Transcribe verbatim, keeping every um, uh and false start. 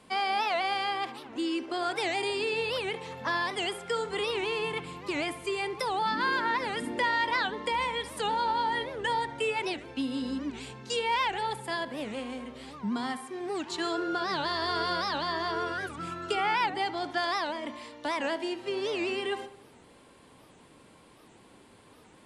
Y poder ir a descubrir que siento al estar ante el sol no tiene fin. Quiero saber más, mucho más, que debo dar para vivir